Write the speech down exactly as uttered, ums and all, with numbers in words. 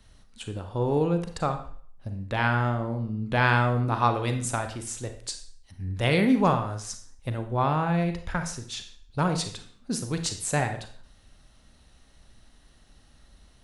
Through the hole at the top, and down, down the hollow inside he slipped, and there he was, in a wide passage, lighted, as the witch had said.